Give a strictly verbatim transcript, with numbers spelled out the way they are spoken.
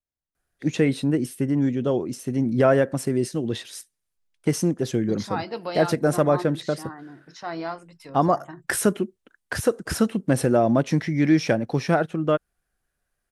üç ay içinde istediğin vücuda o istediğin yağ yakma seviyesine ulaşırsın. Kesinlikle söylüyorum Üç sana. ayda bayağı bir Gerçekten sabah akşam zamanmış çıkarsan. yani. Üç ay yaz bitiyor Ama zaten. kısa tut. Kısa kısa tut mesela ama çünkü yürüyüş yani koşu her türlü daha